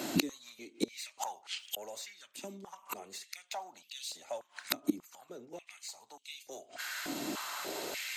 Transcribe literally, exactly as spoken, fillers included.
嘅二月二十號，俄羅斯入侵烏克蘭嘅週年嘅時候，突然訪問烏克蘭首都基輔。